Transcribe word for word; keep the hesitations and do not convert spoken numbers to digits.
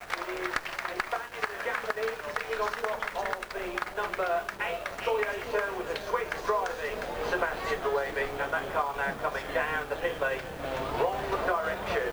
And that car now coming down the pit lane, wrong direction.